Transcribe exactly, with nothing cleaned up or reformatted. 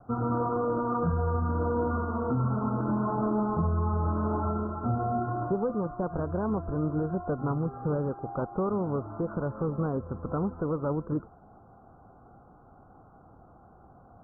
Сегодня вся программа принадлежит одному человеку, которого вы все хорошо знаете, потому что его зовут Виктор.